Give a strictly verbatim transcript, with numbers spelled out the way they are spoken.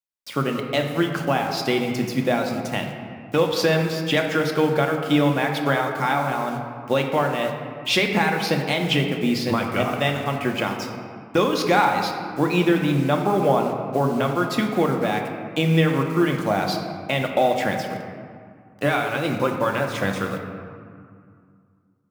It's heard in every class dating to two thousand ten. Philip Sims, Jeff Driscoll, Gunnar Kiel, Max Brown, Kyle Allen, Blake Barnett, Shea Patterson, and Jacob Eason, and then Hunter Johnson. Those guys were either the number one or number two quarterback in their recruiting class and all transferred. Yeah, and I think Blake Barnett's transferred like